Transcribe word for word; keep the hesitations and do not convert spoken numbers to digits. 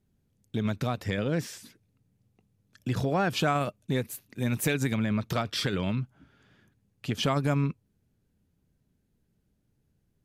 למטרת הרס. לכאורה אפשר לנצל את זה גם למטרת שלום, כי אפשר גם